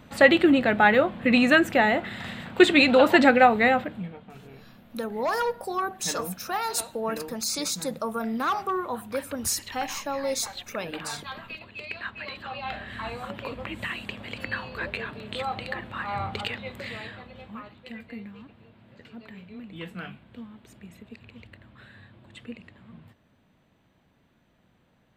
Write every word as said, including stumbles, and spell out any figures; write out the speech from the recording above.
Study क्यों नहीं कर पा रहे हो? रीजंस क्या है? कुछ भी, दोस्त से झगड़ा हो गया या फिर? The Royal Corps of Transport consisted of a number of different specialist trades. आपको अपनी डायरी में लिखना होगा कि आप क्यों नहीं कर पा रहे हो, ठीक है? और क्या करना, आप डायरी में लिखना yes, तो आप स्पेसिफिकली लिखना, कुछ भी लिखना।